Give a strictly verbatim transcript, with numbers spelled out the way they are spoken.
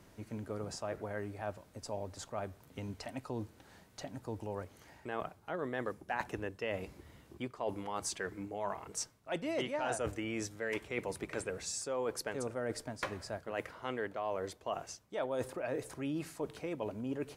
You can go to a site where you have it's all described in technical, technical glory. Now, I remember back in the day, you called Monster morons. I did, yeah. Because of these very cables, because they were so expensive. They were very expensive, exactly. They're like one hundred dollars plus. Yeah, well, a, th a three-foot cable, a meter